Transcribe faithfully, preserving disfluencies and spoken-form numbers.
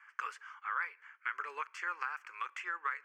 Goes, all right, remember to look to your left and look to your right.